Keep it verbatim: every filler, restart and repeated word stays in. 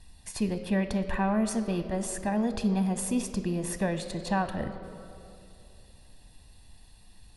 Thanks to the curative powers of Apis, Scarlatina has ceased to be a scourge to childhood.